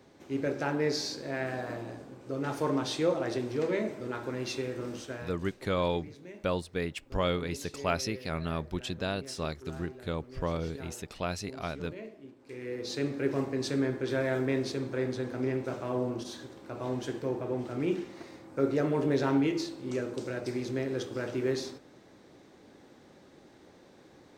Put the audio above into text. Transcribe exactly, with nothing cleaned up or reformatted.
I per tant és eh, donar formació a la gent jove, donar a conèixer doncs, eh, the Rip Curl Bells Beach Pro Easter Classic. I don't know, I butchered that. It's like the Rip Curl Pro Easter Classic. I, the... I que sempre quan pensem empresarialment sempre ens encaminem cap a, uns, cap a un sector, cap a un camí, però que hi ha molts més àmbits i el cooperativisme, les cooperatives